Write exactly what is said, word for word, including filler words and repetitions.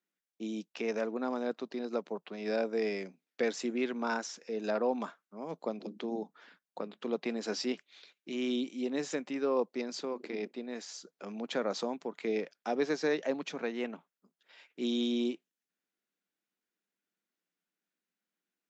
y que de alguna manera tú tienes la oportunidad de percibir más el aroma, ¿no? Cuando tú, cuando tú lo tienes así. Y, y en ese sentido pienso que tienes mucha razón, porque a veces hay, hay mucho relleno. Y